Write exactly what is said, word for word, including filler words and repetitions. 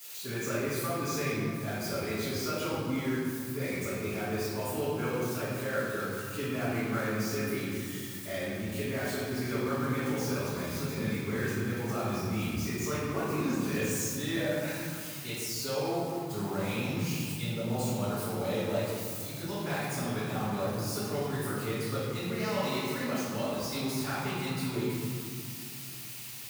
And it's like, it's from the same episode. It's just such a weird thing. It's like they have this Buffalo Bill type character kidnapping Ren and Stimpy, and he kidnaps him because he's a rubber nipple salesman. And then he wears the nipples on his knees. It's like, what is this? Yeah. It's so deranged in the most wonderful way. Like, you could look back at some of it now and be like, this is appropriate for kids, but in reality, it pretty much was. It was tapping into a